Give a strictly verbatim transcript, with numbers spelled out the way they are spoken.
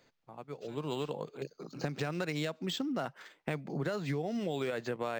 Abi olur olur. O- Sen planları iyi yapmışsın da yani bu biraz yoğun mu oluyor acaba